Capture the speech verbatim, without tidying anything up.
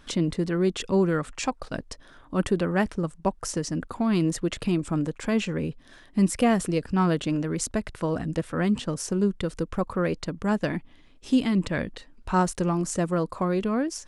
to the rich odor of chocolate, or to the rattle of boxes and coins which came from the treasury, and scarcely acknowledging the respectful and deferential salute of the procurator brother, he entered, passed along several corridors,